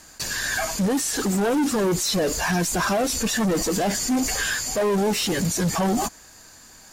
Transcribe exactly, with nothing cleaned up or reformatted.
This voivodeship has the highest percentage of ethnic Belarusians in Poland.